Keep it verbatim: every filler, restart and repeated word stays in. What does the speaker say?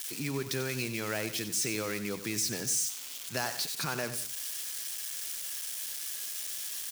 you were doing in your agency or in your business that kind of